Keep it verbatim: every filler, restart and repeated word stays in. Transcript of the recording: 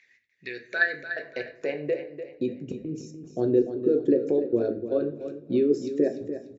The tie-back extended its gains on the local platform while bond yields fell.